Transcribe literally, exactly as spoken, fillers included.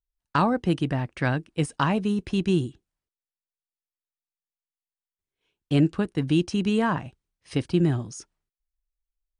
Our piggyback drug is I V P B. Input the V T B I, fifty mils.